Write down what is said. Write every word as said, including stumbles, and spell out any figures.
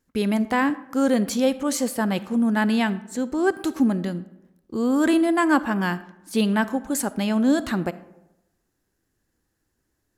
पेमेन्टआ गोरोन्थियै process जानायखौ नुनानै आं जोबोद दुखु मोनदों। ओरैनो नाङा फाङा जेंनाखौ फोसाबनायावनो थांबाय।